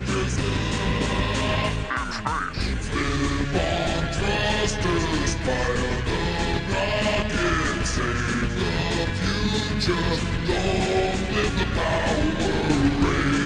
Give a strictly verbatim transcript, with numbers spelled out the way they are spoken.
Don't live the power.